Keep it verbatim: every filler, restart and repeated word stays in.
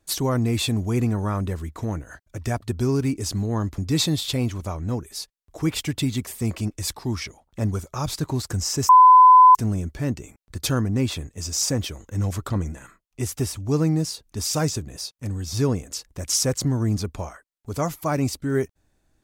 To our nation waiting around every corner, adaptability is more important. Conditions change without notice. Quick strategic thinking is crucial. And with obstacles consistently impending, determination is essential in overcoming them. It's this willingness, decisiveness, and resilience that sets Marines apart. With our fighting spirit,